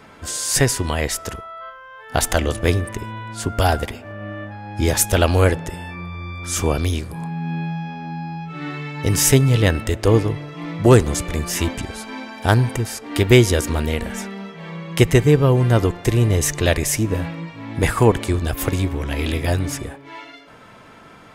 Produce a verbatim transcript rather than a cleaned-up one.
sé su maestro, hasta los veinte su padre y hasta la muerte su amigo. Enséñale ante todo buenos principios, antes que bellas maneras, que te deba una doctrina esclarecida mejor que una frívola elegancia.